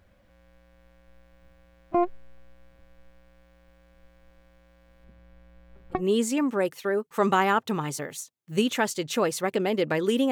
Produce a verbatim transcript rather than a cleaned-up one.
Magnesium Breakthrough from Bioptimizers, the trusted choice recommended by leading